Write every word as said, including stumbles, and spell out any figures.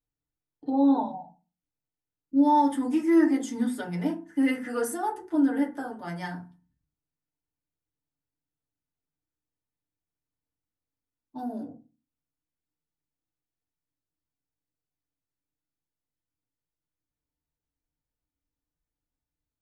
와, 와, 조기 교육의 중요성이네? 근데 그걸 스마트폰으로 했다는 거 아니야? 어,